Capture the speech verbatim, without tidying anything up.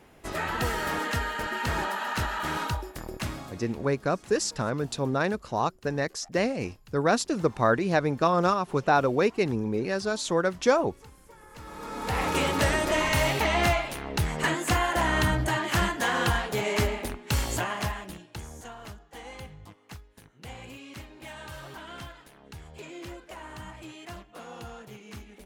I didn't wake up this time until nine o'clock the next day, the rest of the party having gone off without awakening me as a sort of joke.